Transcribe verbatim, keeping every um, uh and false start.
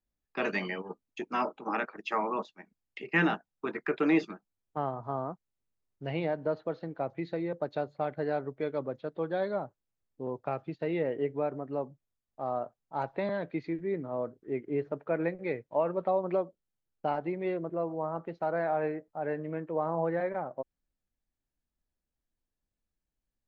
कर देंगे वो, जितना तुम्हारा खर्चा होगा उसमें। ठीक है ना, कोई दिक्कत तो नहीं इसमें? हाँ हाँ। नहीं यार, दस परसेंट काफी सही है, पचास साठ हजार रुपये का बचत हो जाएगा। तो काफी सही है। एक बार मतलब आ, आते हैं किसी दिन और एक ये सब कर लेंगे। और बताओ मतलब शादी में मतलब वहाँ पे सारा अरेंजमेंट वहाँ हो जाएगा। और